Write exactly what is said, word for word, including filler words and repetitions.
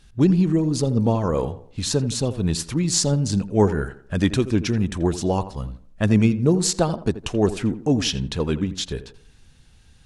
When he rose on the morrow, he set himself and his three sons in order, and they took their journey towards Lochlan, and they made no stop but tore through ocean till they reached it.